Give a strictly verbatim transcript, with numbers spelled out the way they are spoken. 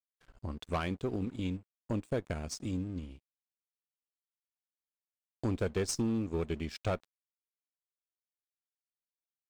und weinte um ihn und vergaß ihn nie. Unterdessen wurde die Stadt